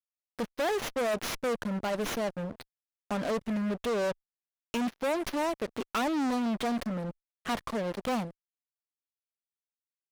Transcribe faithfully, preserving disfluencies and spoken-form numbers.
The first words spoken by the servant, on opening the door, informed her that the unknown gentleman had called again.